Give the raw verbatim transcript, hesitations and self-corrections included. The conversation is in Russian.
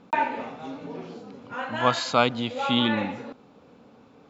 в осаде фильм